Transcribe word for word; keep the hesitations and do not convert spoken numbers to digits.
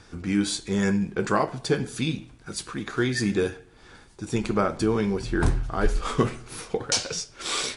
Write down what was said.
abuse in a drop of ten feet. That's pretty crazy to to think about doing with your iPhone four S.